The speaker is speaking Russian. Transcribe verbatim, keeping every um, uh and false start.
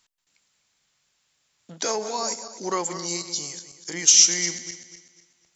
давай уравнение решим